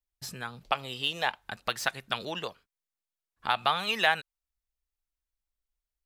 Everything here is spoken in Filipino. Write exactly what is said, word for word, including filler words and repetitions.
ng panghihina at pagsakit ng ulo, habang ang ilan